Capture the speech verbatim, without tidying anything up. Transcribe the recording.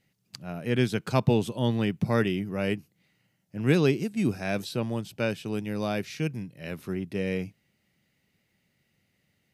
Uh, it is a couples-only party, right? And really, if you have someone special in your life, shouldn't every day